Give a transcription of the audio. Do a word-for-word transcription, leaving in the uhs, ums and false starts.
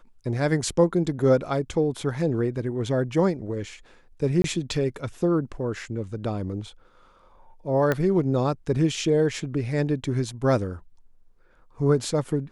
and having spoken to Good, I told Sir Henry that it was our joint wish that he should take a third portion of the diamonds, or if he would not, that his share should be handed to his brother, who had suffered